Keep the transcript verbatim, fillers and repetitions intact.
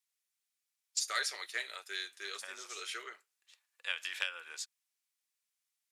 Stakkels amerikanere, det, det er også ja, de nede på deres show, jo. Ja, de fatter det.